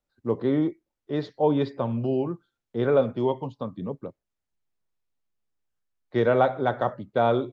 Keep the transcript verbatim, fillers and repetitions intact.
Lo que es hoy Estambul era la antigua Constantinopla, que era la, la capital